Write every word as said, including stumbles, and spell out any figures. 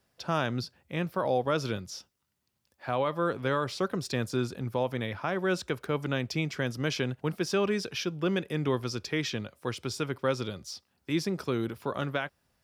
times, and for all residents. However, there are circumstances involving a high risk of COVID nineteen transmission when facilities should limit indoor visitation for specific residents. These include for unvaccinated